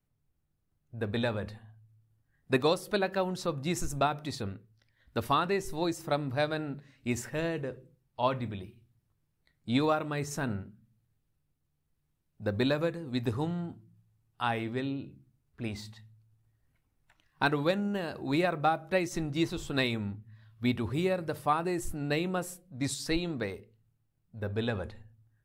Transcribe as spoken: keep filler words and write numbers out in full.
The Beloved. The Gospel accounts of Jesus' baptism, the Father's voice from heaven is heard audibly. You are my Son, the Beloved, with whom I will pleased. And when we are baptized in Jesus' name, we to hear the Father's name as the same way, the Beloved.